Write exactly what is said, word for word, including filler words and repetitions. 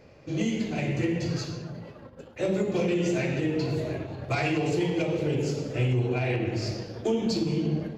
Unique identity. Everybody is identified by your fingerprints and your iris. Ultimately,